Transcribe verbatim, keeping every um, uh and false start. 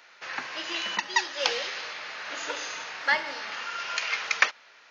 This is B J. This is Bunny.